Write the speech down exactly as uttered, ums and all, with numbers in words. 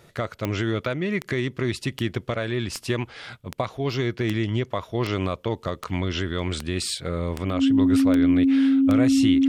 как там живет Америка, и провести какие-то параллели с тем, похоже это или не похоже на то, как мы живем здесь, в нашей благословенной России.